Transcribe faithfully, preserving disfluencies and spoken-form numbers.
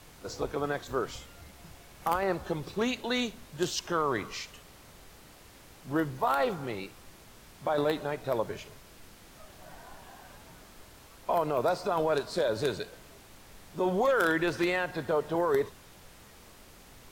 Let's look at the next verse. I am completely discouraged. Revive me by late night television. Oh no, that's not what it says, is it? The Word is the antidote to worry.